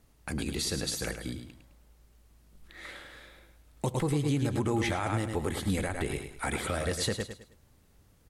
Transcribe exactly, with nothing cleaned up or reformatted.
A nikdy se nestratí. Odpovědi nebudou žádné povrchní rady a rychlé recepty.